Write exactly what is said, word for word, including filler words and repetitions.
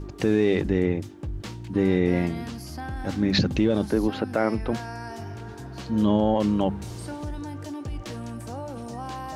parte de, de, de administrativa no te gusta tanto, no, no